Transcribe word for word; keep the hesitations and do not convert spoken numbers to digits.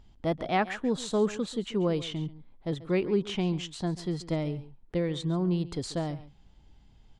that the actual social situation has greatly changed since his day, there is no need to say.